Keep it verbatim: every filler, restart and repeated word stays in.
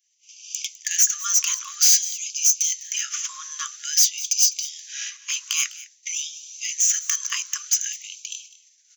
Customers can also register their phone numbers with this and get a ping when certain items are ready.